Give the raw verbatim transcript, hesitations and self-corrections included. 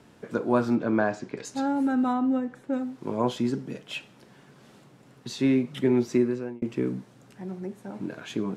that wasn't a masochist. Oh, my mom likes them. Well, she's a bitch. Is she gonna see this on YouTube? I don't think so. No, she won't.